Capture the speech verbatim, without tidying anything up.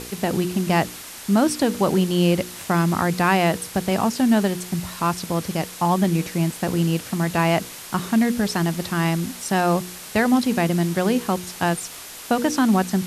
that we can get most of what we need from our diets, but they also know that it's impossible to get all the nutrients that we need from our diet one hundred percent of the time. So their multivitamin really helps us focus on what's important